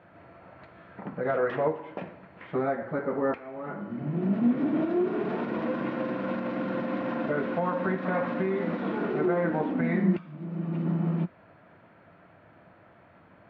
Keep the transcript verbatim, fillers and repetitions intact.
I got a remote so that I can clip it wherever I want it. There's four preset speeds, the variable speed.